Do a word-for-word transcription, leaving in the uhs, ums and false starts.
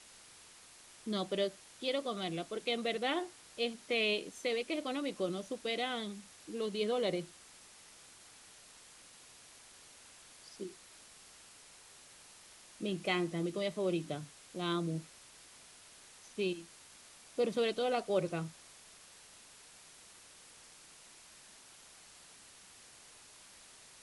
No, pero quiero comerla, porque en verdad, este, se ve que es económico, no superan los diez dólares. Sí, me encanta, mi comida favorita, la amo. Sí, pero sobre todo la corta.